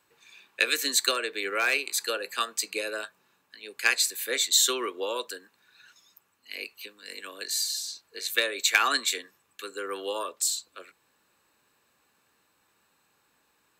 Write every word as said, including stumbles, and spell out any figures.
Everything's got to be right. It's got to come together, and you'll catch the fish. It's so rewarding. It can, you know, it's it's very challenging, but the rewards are